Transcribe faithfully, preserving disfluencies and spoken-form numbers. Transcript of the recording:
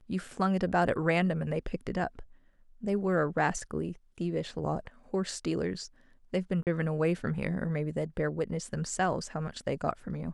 You flung it about at random and they picked it up. They were a rascally, thievish lot, horse stealers. They've been driven away from here, or maybe they'd bear witness themselves how much they got from you.